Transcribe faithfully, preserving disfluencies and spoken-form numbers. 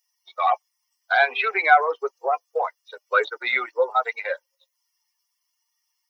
Stop. And shooting arrows with blunt points in place of the usual hunting heads.